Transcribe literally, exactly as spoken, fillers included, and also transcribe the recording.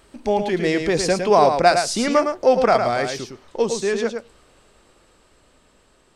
um ponto e meio percentual para cima ou para baixo, ou seja,